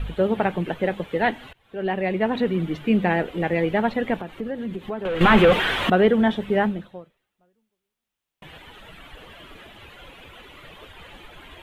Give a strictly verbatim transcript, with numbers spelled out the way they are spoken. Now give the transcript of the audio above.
sobre todo para complacer a Cospedal. Pero la realidad va a ser bien distinta. La realidad va a ser que a partir del veinticuatro de mayo va a haber una sociedad mejor.